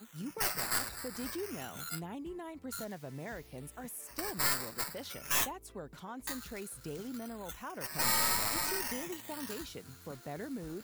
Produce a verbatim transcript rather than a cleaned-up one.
You work out, but did you know ninety-nine percent of Americans are still mineral deficient? That's where Concentrate's Daily Mineral Powder comes in. It's your daily foundation for better mood,